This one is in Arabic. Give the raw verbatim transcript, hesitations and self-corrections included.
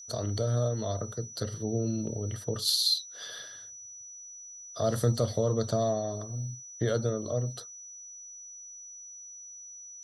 عندها معركة الروم والفرس. عارف انت الحوار بتاع في أدنى الأرض؟